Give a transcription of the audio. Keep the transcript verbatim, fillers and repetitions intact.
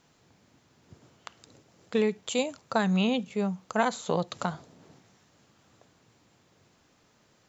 включи комедию красотка